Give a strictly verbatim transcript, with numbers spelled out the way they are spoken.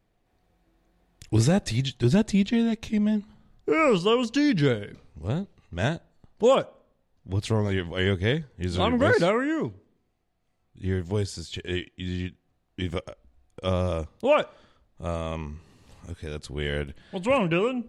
Was that D J? Was that D J that came in? Yes, that was D J. What? Matt? What? What's wrong with you? Are you okay? I'm great. How are you? Your voice is... You, you, you've, uh... What? Um... Okay, that's weird. What's wrong, Dylan?